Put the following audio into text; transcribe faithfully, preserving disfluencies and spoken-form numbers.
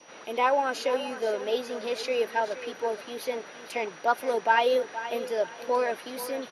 And I want to show you the amazing history of how the people of Houston turned Buffalo Bayou into the Port of Houston.